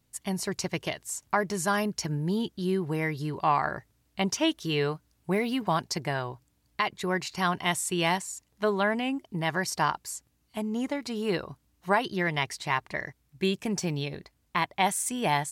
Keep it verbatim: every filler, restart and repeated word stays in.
and certificates are designed to meet you where you are and take you where you want to go. At Georgetown S C S, the learning never stops, and neither do you. Write your next chapter. Be continued at s c s